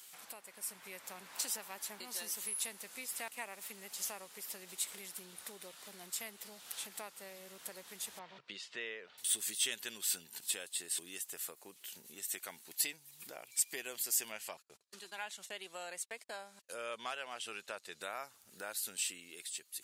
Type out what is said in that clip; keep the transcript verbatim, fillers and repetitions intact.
Cu toate că sunt pieton. Ce să facem? Nu sunt suficiente piste. Chiar ar fi necesară o pistă de bicicliști din Tudor până în centru și în toate rutele principale. Piste suficiente nu sunt. Ceea ce este făcut este cam puțin, dar sperăm să se mai facă. În general, șoferii vă respectă? Marea majoritate, da, dar sunt și excepții.